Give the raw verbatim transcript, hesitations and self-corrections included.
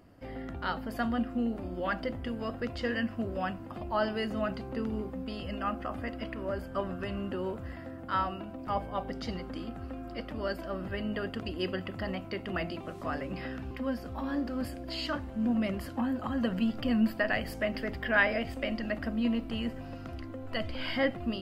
Uh, for someone who wanted to work with children, who want always wanted to be a non-profit, it was a window um, of opportunity. It was a window to be able to connect it to my deeper calling. It was all those short moments, all, all the weekends that I spent with Cry, I spent in the communities, that helped me